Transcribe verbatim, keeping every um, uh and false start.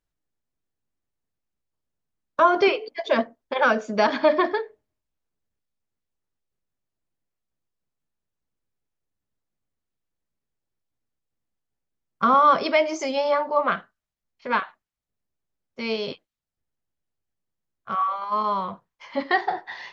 哦，对，车船很好吃的。哦，一般就是鸳鸯锅嘛，是吧？对，哦，